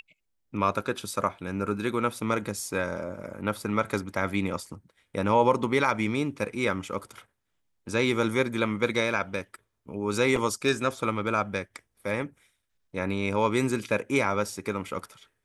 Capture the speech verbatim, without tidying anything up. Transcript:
ما اعتقدش الصراحه، لان رودريجو نفس مركز آه، نفس المركز بتاع فيني اصلا. يعني هو برضو بيلعب يمين ترقيع مش اكتر، زي فالفيردي لما بيرجع يلعب باك، وزي فاسكيز نفسه لما بيلعب باك، فاهم؟ يعني هو بينزل ترقيعه بس كده مش اكتر.